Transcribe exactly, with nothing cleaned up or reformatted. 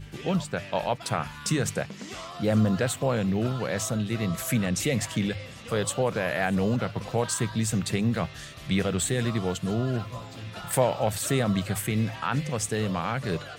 onsdag og optager tirsdag, jamen der tror jeg, Novo er sådan lidt en finansieringskilde. For jeg tror, der er nogen, der på kort sigt ligesom tænker, vi reducerer lidt i vores Novo, for at se, om vi kan finde andre steder i markedet,